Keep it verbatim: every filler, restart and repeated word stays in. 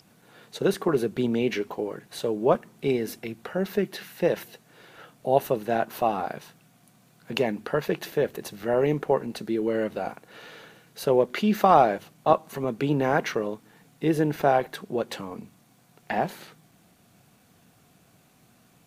So this chord is a B major chord. So what is a perfect fifth off of that five? Again, perfect fifth. It's very important to be aware of that. So a P five up from a B natural is in fact what tone? F?